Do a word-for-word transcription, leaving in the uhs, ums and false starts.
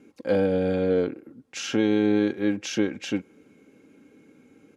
E, czy, czy, czy